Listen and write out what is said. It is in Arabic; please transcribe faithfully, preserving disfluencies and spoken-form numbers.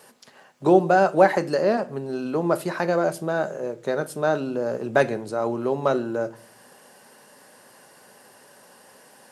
جم بقى واحد لقاه من اللي هم في حاجه بقى اسمها كانت اسمها الباجنز، او اللي هم